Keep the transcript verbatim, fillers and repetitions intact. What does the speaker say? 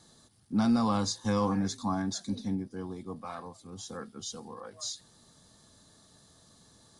Nonetheless, Hill and his clients continued their legal battle to assert their civil rights.